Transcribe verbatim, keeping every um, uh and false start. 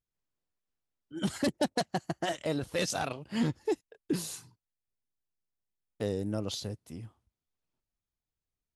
El César. Eh, no lo sé, tío.